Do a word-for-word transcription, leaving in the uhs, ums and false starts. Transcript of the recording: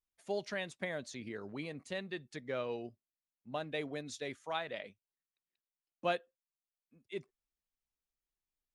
full transparency here. We intended to go Monday, Wednesday, Friday, but it